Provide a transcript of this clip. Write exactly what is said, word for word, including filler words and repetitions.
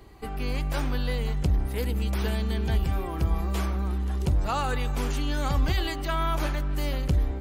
के कमले फिर भी चैन नहीं आना, सारी खुशियां मिल जावन ते